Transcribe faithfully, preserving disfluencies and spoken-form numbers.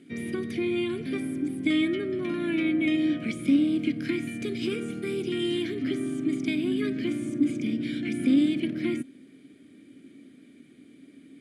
So three on Christmas Day in the morning, our Savior Christ and his lady. On Christmas Day, on Christmas Day, our Savior Christ.